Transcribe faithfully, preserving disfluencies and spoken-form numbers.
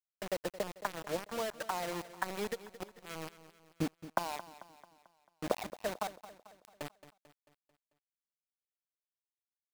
at the same time. One was I, I knew that uh, so I,